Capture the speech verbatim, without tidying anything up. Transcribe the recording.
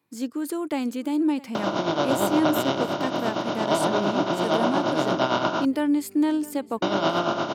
जिगुजौ दाइनजिदाइन मायथाइयाव, ASEAN sepak टाक्रा फेडारेशननि सोद्रोमाफोरजों इन्टारनेशनेल सेपक